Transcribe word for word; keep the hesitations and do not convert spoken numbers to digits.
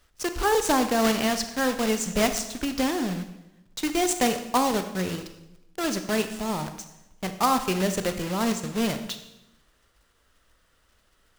Suppose I go and ask her what is best to be done." To this they all agreed. It was a great thought, and off Elizabeth Eliza went.